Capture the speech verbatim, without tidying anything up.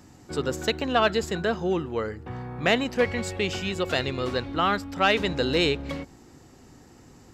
so the second largest in the whole world. Many threatened species of animals and plants thrive in the lake.